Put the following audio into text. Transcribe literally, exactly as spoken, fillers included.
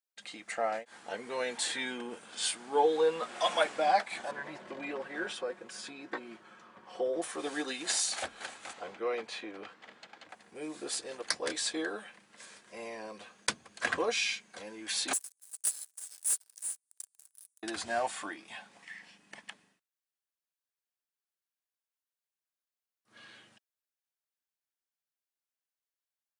Keep trying. I'm going to roll in on my back underneath the wheel here so I can see the hole for the release. I'm going to move this into place here and push, and you see it is now free.